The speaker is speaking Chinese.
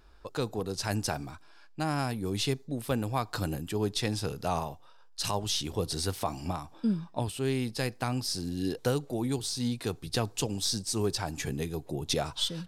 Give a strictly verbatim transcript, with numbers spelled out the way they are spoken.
各国的参展嘛，那有一些部分的话可能就会牵扯到抄袭或者是仿冒，嗯，哦，所以在当时德国又是一个比较重视智慧产权的一个国家，是，